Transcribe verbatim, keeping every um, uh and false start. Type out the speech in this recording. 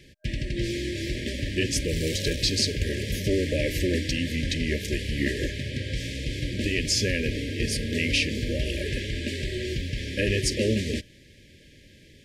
It's the most anticipated four by four D V D of the year. The insanity is nationwide, and it's only